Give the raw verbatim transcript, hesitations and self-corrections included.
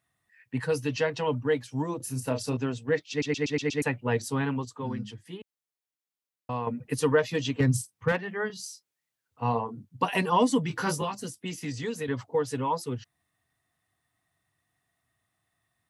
because the jejunum breaks roots and stuff. So there's rich life. So animals go mm. into feed. Um, it's a refuge against predators. Um, but and also because lots of species use it, of course, it also